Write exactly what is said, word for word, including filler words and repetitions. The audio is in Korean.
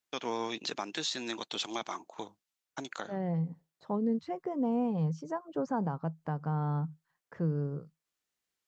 저도 인제 만들 수 있는 것도 정말 많고 하니까요. 네. 저는 최근에 시장 조사 나갔다가 그